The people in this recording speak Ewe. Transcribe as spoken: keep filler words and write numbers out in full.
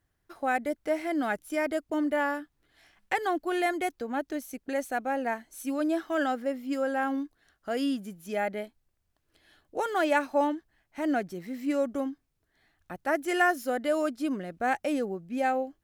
xɔ aɖe te henɔ ati aɖe kpɔm ɖaa. Enɔ ŋku lém ɖe tomatosi kple sabala siwo nye xɔlɔ̃ veviwo la ŋu ɣeyiɣi didi aɖe. Wonɔ ya xɔm henɔ dze viviwo ɖom. Atadi la zɔ ɖe wo dzi mlɔeba eye wòbia wo,